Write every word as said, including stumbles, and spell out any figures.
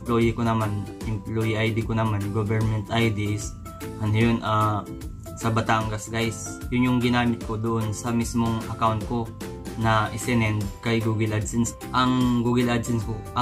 employee ko naman, employee I D ko naman, government I D is ano yun, uh, sa Batangas guys. Yun yung ginamit ko doon sa mismong account ko na isinend kay Google AdSense. Ang Google AdSense ko,